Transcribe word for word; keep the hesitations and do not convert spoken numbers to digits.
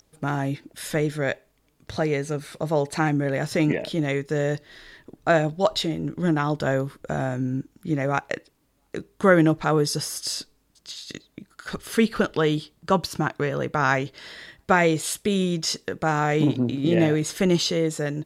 My favourite players of, of all time, really. I think, yeah. you know, the uh, watching Ronaldo, um, you know, I, growing up, I was just frequently gobsmacked, really, by by his speed, by, mm-hmm, you yeah. know, his finishes, and